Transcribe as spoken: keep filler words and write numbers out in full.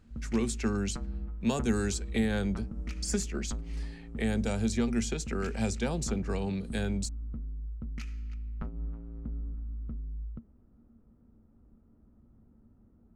roasters' mothers and sisters. And uh, his younger sister has Down syndrome, and